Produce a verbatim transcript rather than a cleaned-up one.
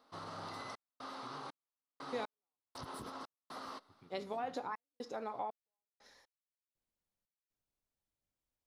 Ja. Ja, ich wollte eigentlich dann auch